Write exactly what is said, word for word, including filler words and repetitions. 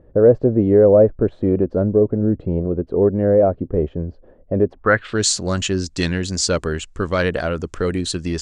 The rest of the year, life pursued its unbroken routine with its ordinary occupations, and its breakfasts, lunches, dinners, and suppers provided out of the produce of the